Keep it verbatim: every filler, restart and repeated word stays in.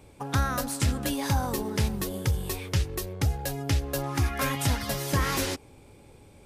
arms to be holding me.